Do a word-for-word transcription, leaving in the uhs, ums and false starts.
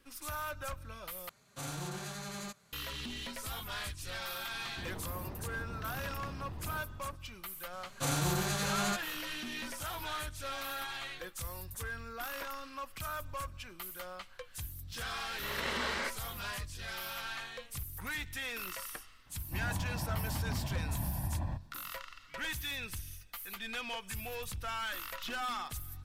Flood of love. So my child, the conquering lion of tribe of Judah. So my child, the conquering lion of tribe of Judah. Joy is so my child. Greetings, my dears and my sisters. Greetings in the name of the Most High, Jah.